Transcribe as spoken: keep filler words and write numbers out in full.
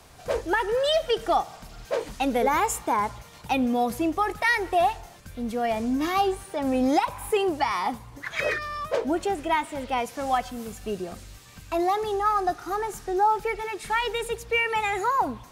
Magnifico! And the last step, and most importante, enjoy a nice and relaxing bath. Muchas gracias, guys, for watching this video. And let me know in the comments below if you're gonna try this experiment at home.